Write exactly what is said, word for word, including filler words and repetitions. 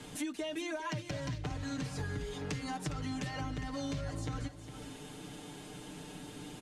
If you can't be right, then I do the same thing I told you that I never would. I told you